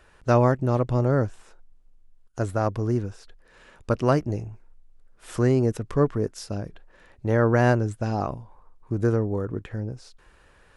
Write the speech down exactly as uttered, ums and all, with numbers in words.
Thou art not upon earth, as thou believest, but lightning, fleeing its appropriate sight, ne'er ran as thou, who thitherward returnest.